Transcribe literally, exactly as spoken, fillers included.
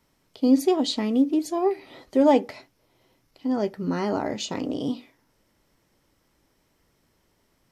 Can you see how shiny these are? They're like, kind of like Mylar shiny.